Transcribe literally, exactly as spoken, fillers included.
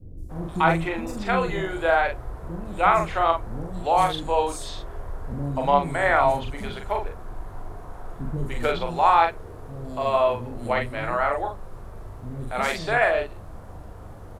I can tell you that Donald Trump lost votes among males because of COVID. Because a lot of white men are out of work. And I said,